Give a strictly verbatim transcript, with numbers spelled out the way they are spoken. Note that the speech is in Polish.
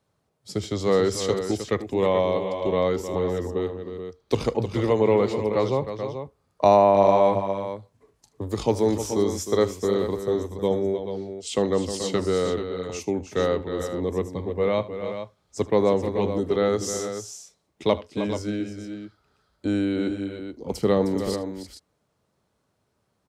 W sensie, że jest siatkówka, która, która jest moją jakby... Trochę odgrywam rolę siatkarza, a wychodząc ze strefy, wracając do domu, ściągam z siebie koszulkę, powiedzmy Norberta Hubera, zakładam wygodny dres, klapki easy i otwieram